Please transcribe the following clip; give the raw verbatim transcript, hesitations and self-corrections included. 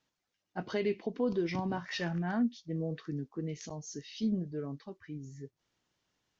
Après les propos de Jean-Marc Germain qui démontrent une connaissance fine de l'entreprise.